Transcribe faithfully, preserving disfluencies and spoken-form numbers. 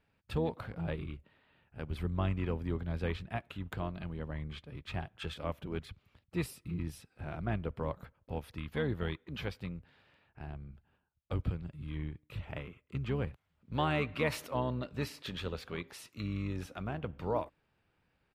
talk. I, I was reminded of the organisation at KubeCon, and we arranged a chat just afterwards. This is uh, Amanda Brock of the very, very interesting um, Open U K. Enjoy. My guest on this Chinchilla Squeaks is Amanda Brock.